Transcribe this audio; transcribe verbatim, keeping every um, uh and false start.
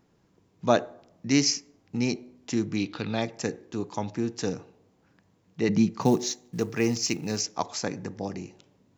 but these need to be connected to a computer that decodes the brain signals outside the body